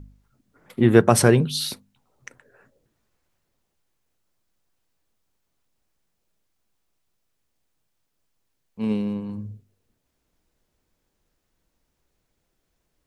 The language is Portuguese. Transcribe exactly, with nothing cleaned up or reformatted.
E ver passarinhos. Hum,